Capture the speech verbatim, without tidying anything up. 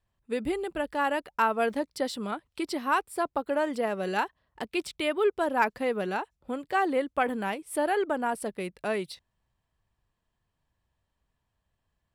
विभिन्न प्रकारक आवर्धक चश्मा, किछु हाथसँ पकड़ल जाय वला आ किछु टेबुल पर रखय बला, हुनका लेल पढ़नाय सरल बना सकैत अछि।